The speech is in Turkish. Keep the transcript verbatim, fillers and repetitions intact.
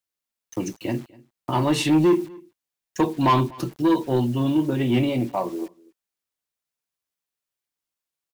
çocukken. Ama şimdi çok mantıklı olduğunu böyle yeni yeni kavruyorum.